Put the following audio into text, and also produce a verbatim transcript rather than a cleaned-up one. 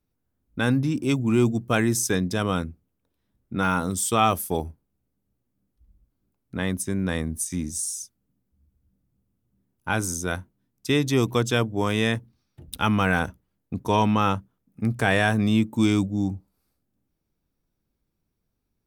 na ndị egwuregwu Paris Saint-Germain na nso afọ nineteen nineties. Azịza: J J Okocha bụ onye amara nke ọma nka ya n'ịkụ egwu.